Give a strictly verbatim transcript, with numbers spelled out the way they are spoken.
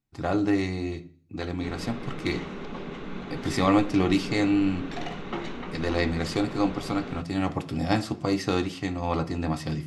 literal de, de la inmigración, porque eh, principalmente el origen de la inmigración es que son personas que no tienen oportunidad en sus países de origen o la tienen demasiado difícil.